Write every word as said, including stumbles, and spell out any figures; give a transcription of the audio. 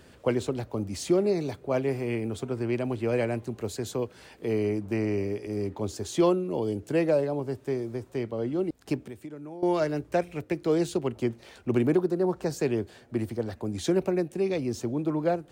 cuáles son las condiciones en las cuales eh, nosotros debiéramos llevar adelante un proceso eh, de eh, concesión o de entrega, digamos, de este, de este pabellón, que prefiero no adelantar respecto de eso, porque lo primero que tenemos que hacer es verificar las condiciones para la entrega y, en segundo lugar,